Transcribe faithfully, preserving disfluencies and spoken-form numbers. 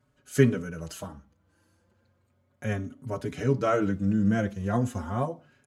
vinden we er wat van. En wat ik heel duidelijk nu merk in jouw verhaal,